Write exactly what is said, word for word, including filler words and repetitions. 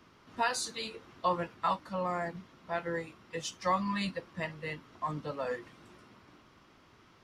Capacity of an alkaline battery is strongly dependent on the load.